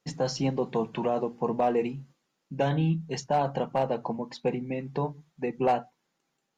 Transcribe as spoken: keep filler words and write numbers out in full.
Está siendo torturado por Valerie, Dani está atrapada como experimento de Vlad.